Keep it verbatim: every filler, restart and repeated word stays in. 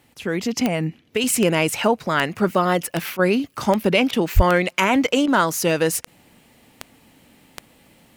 through to ten. B C N A's helpline provides a free, confidential phone and email service